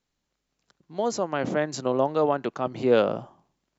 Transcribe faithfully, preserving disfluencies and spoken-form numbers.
most of my friends no longer want to come here